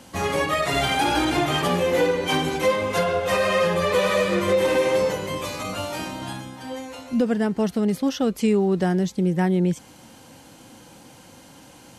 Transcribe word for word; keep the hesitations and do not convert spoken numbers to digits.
Dobar dan, poštovani slušalci, u današnjem izdanju emisije